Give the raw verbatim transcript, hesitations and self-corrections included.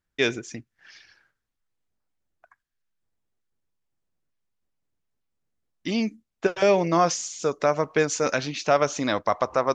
assim. Então, nossa, eu tava pensando, a gente tava assim, né? O Papa tava